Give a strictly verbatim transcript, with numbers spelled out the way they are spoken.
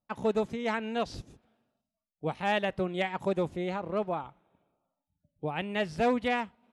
يأخذ فيها النصف وحالة يأخذ فيها الربع، وأن الزوجة